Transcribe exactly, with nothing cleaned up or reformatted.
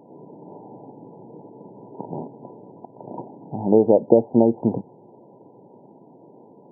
There's that destination